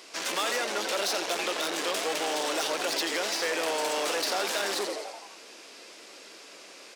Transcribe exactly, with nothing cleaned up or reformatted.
Mariam no está resaltando tanto como las otras chicas, pero resalta en su...